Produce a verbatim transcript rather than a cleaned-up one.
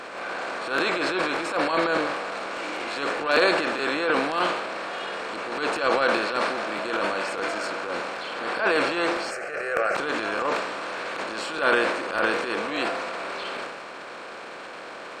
C'est-à-dire que j'ai vécu ça moi-même. Je croyais que derrière moi, il pouvait y avoir des gens pour briguer la magistrature suprême. Mais quand les vieux qui étaient rentrés de l'Europe, je suis arrêté, arrêté lui.